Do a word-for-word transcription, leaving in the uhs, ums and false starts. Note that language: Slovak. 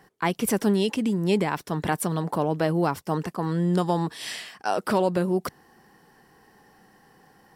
aj keď sa to niekedy nedá v tom pracovnom kolobehu a v tom takom novom kolobehu,